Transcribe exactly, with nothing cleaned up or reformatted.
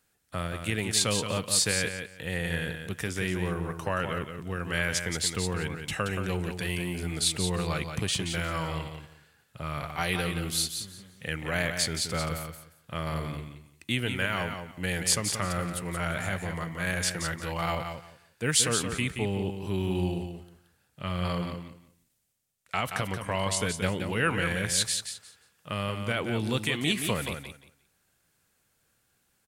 uh, getting, getting so, so upset, upset and because they were required to wear a mask in the store and turning over things in the store, like pushing down uh, items and racks and stuff. Um, even now, man, sometimes when I have on my mask and I go out, there's certain people who um, I've come across that don't wear masks um, that will look at me funny.